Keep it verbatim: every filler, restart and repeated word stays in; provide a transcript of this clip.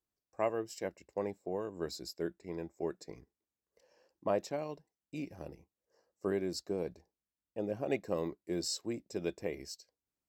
Proverbs chapter twenty-four, verses thirteen and fourteen. My child, eat honey, for it is good, and the honeycomb is sweet to the taste.